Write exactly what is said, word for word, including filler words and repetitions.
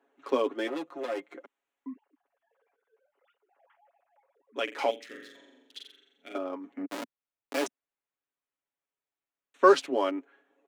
cloak. They look like like cultures. Um, as first one